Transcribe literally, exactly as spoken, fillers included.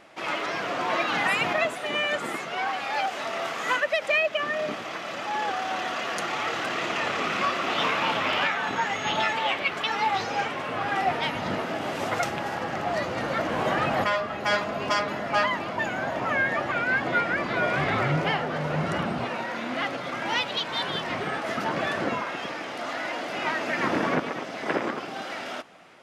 Merry Christmas! Have a good day, guys!